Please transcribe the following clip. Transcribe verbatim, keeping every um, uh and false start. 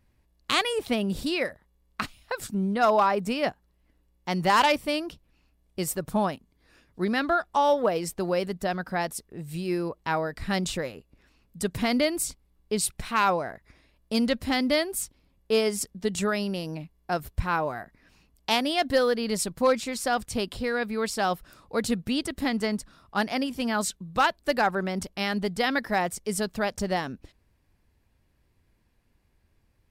anything here? I have no idea. And that, I think, is the point. Remember always the way the Democrats view our country. Dependence is power. Independence is the draining of power. Any ability to support yourself, take care of yourself, or to be dependent on anything else but the government and the Democrats is a threat to them.